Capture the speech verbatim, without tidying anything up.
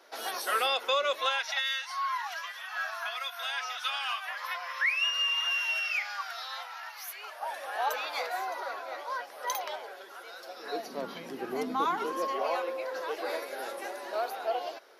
Turn off photo flashes. Photo flashes off. And Mars is going to be over here somewhere.